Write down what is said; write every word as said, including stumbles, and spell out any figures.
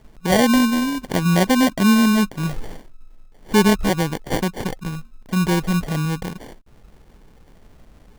I've never met anyone like you. Peter Pettit said and gave him ten rubles.